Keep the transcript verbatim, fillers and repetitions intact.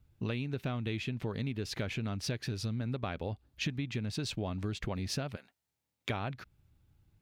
Laying the foundation for any discussion on sexism in the Bible should be Genesis one, verse twenty-seven. God